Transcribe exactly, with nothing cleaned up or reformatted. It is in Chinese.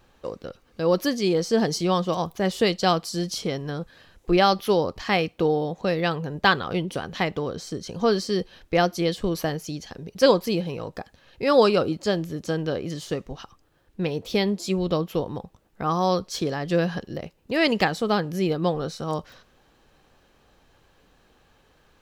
有的。对，我自己也是很希望说哦，在睡觉之前呢不要做太多会让可能大脑运转太多的事情，或者是不要接触 三 C 产品。这个我自己很有感，因为我有一阵子真的一直睡不好，每天几乎都做梦，然后起来就会很累，因为你感受到你自己的梦的时候，